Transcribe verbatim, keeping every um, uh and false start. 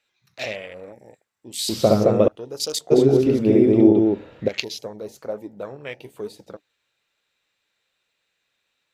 É, o O samba, samba, todas essas coisas que veio do, da questão da escravidão, né, que foi se